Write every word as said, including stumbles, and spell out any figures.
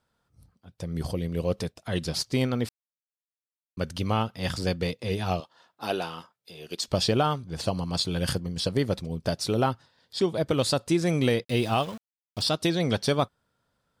אתם יכולים לראות את iJustine, אני מדגימה איך זה ב-איי אר על הרצפה שלה, ואפשר ממש ללכת במשאבי, ואתם רואים את ההצללה. שוב, אפל עושה טיזינג ל-איי אר, עושה טיזינג לצבע